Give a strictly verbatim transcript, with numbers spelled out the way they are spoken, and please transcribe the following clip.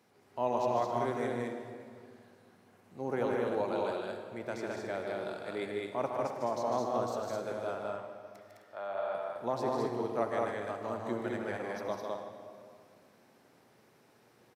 alas akryliin nurjalle puolelle, mitä siellä käytetään. Eli Art Pass altaissa käytetään lasikuiturakennetta noin kymmenen kerrosta.